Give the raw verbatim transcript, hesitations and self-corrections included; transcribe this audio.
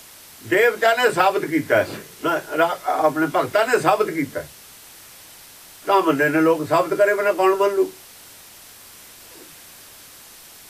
देवत्या ने साबित किया अपने भगतां ने साबित किया तां मन्ने ने लोग साबित करे बिना कौन मान लू।